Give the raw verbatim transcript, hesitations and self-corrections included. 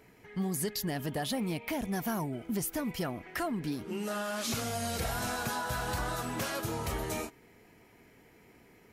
Muzyczne wydarzenie karnawału. Wystąpią Kombi,